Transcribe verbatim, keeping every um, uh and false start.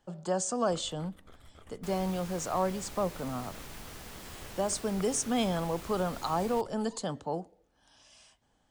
of desolation that Daniel has already spoken of. That's when this man will put an idol in the temple